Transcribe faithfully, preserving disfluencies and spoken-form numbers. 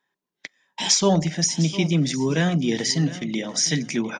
Ḥṣu d ifassen-ik i d imezwura i d-yersen fell-i, sel-d lewḥuc.